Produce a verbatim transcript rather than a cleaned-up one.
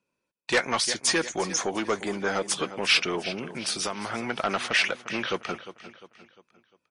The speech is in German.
Diagnostiziert wurden vorübergehende Herzrhythmusstörungen im Zusammenhang mit einer verschleppten Grippe.